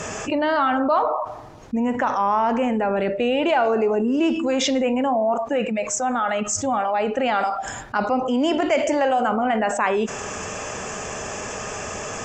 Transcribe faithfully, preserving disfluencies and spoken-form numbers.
ഇരിക്കുന്നത് കാണുമ്പോൾ നിങ്ങൾക്ക് ആകെ എന്താ പറയുക പേടിയാവില്ലേ, വലിയ ഇക്വേഷൻ ഇത് എങ്ങനെ ഓർത്ത് വെക്കും, എക്സ് വൺ ആണോ എക്സ് ടു ആണോ വൈ ത്രീ ആണോ. അപ്പം ഇനിയിപ്പോൾ തെറ്റില്ലല്ലോ, നമ്മൾ എന്താ സൈ